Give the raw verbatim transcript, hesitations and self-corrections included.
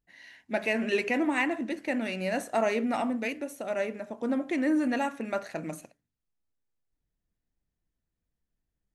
ما كان اللي كانوا معانا في البيت كانوا يعني ناس قرايبنا اه من بعيد، بس قرايبنا، فكنا ممكن ننزل نلعب في المدخل مثلا.